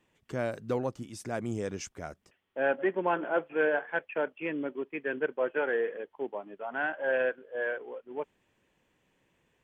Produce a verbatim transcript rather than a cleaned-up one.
کە دەوڵەتی ئیسلامی هێرش بکات. بێگومان ئەv هەر چارجیên me gotî dendêr bajarê Kobanê dane